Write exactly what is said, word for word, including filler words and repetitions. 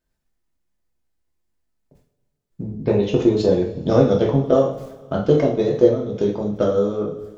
Derecho fiduciario. No, y no te he contado, antes de cambiar de tema, no te he contado